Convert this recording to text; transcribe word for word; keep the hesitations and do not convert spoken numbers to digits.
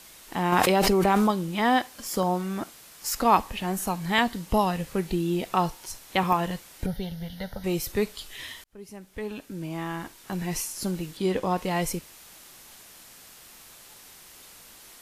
Jeg tror det er mange som skaper seg en sannhet bare fordi at jeg har et profilbilde på Facebook, for eksempel med en hest som ligger, og at jeg sitter